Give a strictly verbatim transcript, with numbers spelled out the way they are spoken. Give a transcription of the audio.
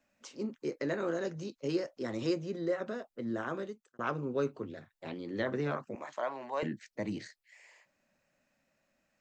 في اللي انا اقولها لك دي هي يعني هي دي اللعبه اللي عملت العاب الموبايل كلها، يعني اللعبه دي هي رقم واحد في العاب الموبايل في التاريخ.